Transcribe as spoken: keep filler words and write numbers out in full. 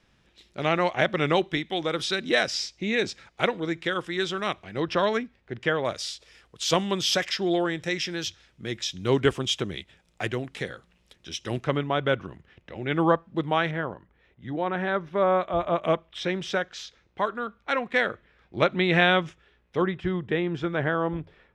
And I know I happen to know people that have said, yes, he is. I don't really care if he is or not. I know Charlie, could care less. What someone's sexual orientation is makes no difference to me. I don't care. Just don't come in my bedroom. Don't interrupt with my harem. You want to have uh, a, a, a same-sex partner? I don't care. Let me have thirty-two dames in the harem,